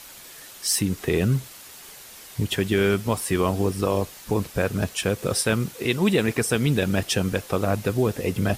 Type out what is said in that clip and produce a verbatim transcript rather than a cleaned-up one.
szintén, úgyhogy masszívan hozza a pont per meccset. Azt hiszem, én úgy emlékeztem, minden meccsen betalált, de volt egy meccs,